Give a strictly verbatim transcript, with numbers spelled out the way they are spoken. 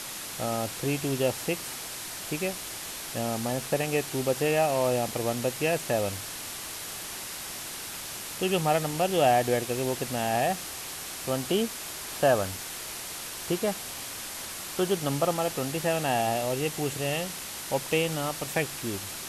Three to जा six, ठीक है, माइनस करेंगे टू बचेगा और यहाँ पर वन बच गया सेवन। तो जो हमारा नंबर जो आया डिवाइड करके वो कितना आया है ट्वेंटी सेवन, ठीक है। तो जो नंबर हमारा ट्वेंटी सेवन आया है और ये पूछ रहे हैं ऑब्टेन अ परफेक्ट क्यूब,